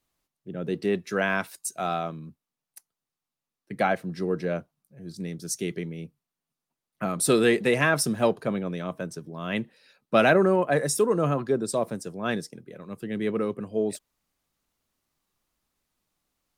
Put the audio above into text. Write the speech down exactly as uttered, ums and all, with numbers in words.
You know, they did draft um, the guy from Georgia, whose name's escaping me. Um, so they, they have some help coming on the offensive line, but I don't know. I, I still don't know how good this offensive line is going to be. I don't know if they're going to be able to open holes.